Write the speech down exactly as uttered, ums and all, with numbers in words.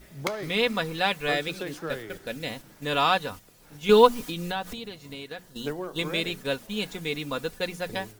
मैं महिला driving instructor कन्नै नाराज हां जो इन्ना धीरज नेईं रखी जे मेरी गलतियें च मेरी मदद करी सकै।